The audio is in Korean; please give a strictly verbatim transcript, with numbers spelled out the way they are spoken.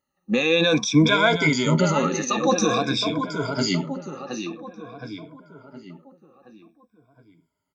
매년 김장할 때 이제 옆에서 이제 서포트 하듯이 서포트 하듯이 서포트 하듯이 하지 하지 하지 하지